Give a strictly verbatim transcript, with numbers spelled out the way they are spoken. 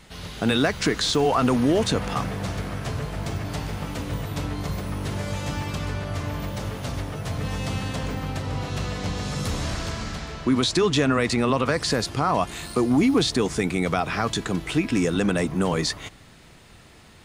an electric saw and a water pump. We were still generating a lot of excess power, but we were still thinking about how to completely eliminate noise.